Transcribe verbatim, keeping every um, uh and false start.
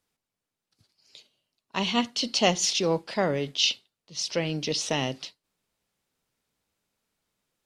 "I had to test your courage," the stranger said.